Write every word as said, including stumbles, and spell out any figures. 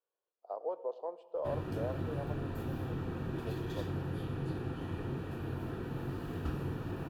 Агууд болгоомжтой орон байгалийн ямар